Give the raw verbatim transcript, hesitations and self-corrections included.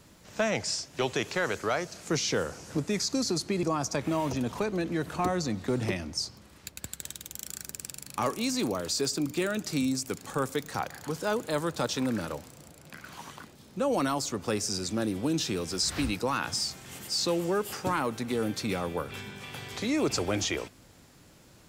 Thanks. You'll take care of it, right? For sure. With the exclusive Speedy Glass technology and equipment, your car's in good hands. Our EasyWire system guarantees the perfect cut without ever touching the metal. No one else replaces as many windshields as Speedy Glass, so we're proud to guarantee our work. To you, it's a windshield.